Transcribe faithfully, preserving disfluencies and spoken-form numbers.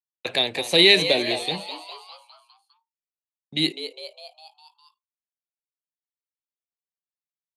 Kanka sayı ezberliyorsun. Bir